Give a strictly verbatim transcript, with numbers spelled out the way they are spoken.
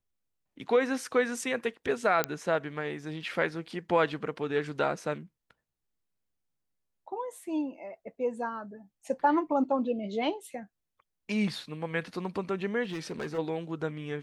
E coisas, coisas assim até que pesadas, sabe? Mas a gente faz o que pode pra poder ajudar, sabe? Como assim é, é pesada? Você está num plantão de emergência? Isso, no momento eu tô num plantão de emergência, mas ao longo da minha